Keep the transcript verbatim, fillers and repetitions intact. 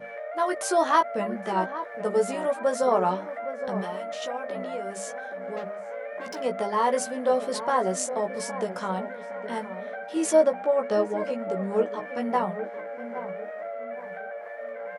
Now it so happened that the Vizier of Basora, a man short in years, was sitting at the lattice window of his palace opposite the Khan, and he saw the porter walking the mule up and down.